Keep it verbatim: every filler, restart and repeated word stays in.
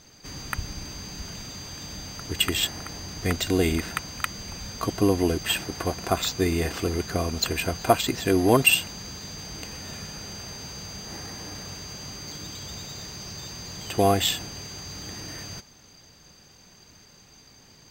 which is going to leave a couple of loops for past the uh, fluorocarbon. So I've passed it through once, twice,